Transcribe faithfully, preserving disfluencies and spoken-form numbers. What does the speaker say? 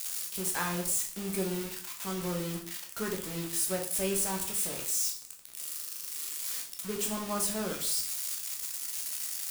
his eyes eagerly, hungrily, critically, swept face after face. Which one was hers?